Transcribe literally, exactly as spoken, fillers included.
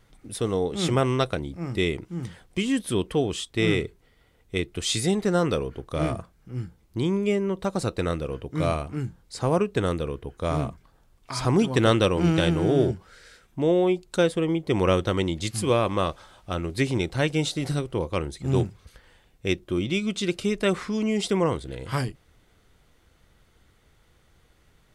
その島の中に行って、うんうん、美術を通して、うんえっと、自然ってなんだろうとか、うんうん、人間の高さってなんだろうとか、うんうん、触るってなんだろうとか、うん、寒いってなんだろうみたいのを、うんうん、もう一回それ見てもらうために実は、うんまあ、あのぜひね体験していただくと分かるんですけど、うんえっと、入り口で携帯を封入してもらうんですね、はい